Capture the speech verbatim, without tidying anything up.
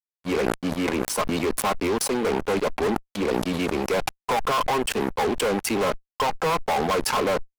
二零二二年十二月發表聲明，對日本二零二二年嘅國家安全保障戰略、國家防衛策略